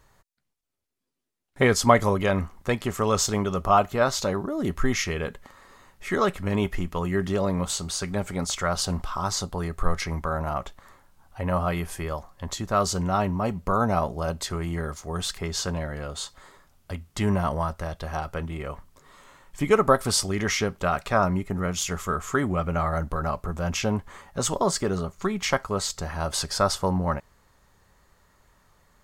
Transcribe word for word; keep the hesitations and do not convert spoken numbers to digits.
Hey, it's Michael again. Thank you for listening to the podcast. I really appreciate it. If you're like many people, you're dealing with some significant stress and possibly approaching burnout. I know how you feel. In two thousand nine, my burnout led to a year of worst-case scenarios. I do not want that to happen to you. If you go to breakfast leadership dot com, you can register for a free webinar on burnout prevention, as well as get as a free checklist to have successful morning.